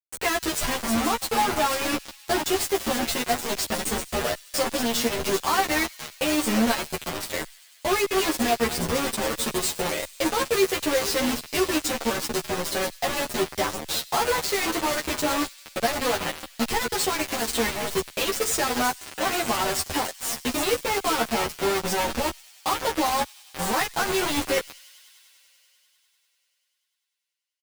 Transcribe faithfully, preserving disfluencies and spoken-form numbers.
Statutes have much more value than just the function as an expensive bullet. Something you shouldn't do either is knife the monster, or even use Maverick's blowtorch to destroy it. In both of these situations, you'll be too close to the canister and you'll take damage. Unlike steering to Barbecue Tom, but then go ahead. You cannot destroy the canister using Ace's Selma or Ivana's pellets. You can use the Ivana pellet, for example, on the ball, right underneath it,